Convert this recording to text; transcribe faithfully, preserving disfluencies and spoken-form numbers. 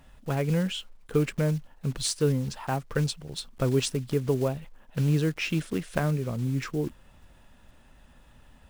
Wagoners, coachmen, and postilions have principles by which they give the way, and these are chiefly founded on mutual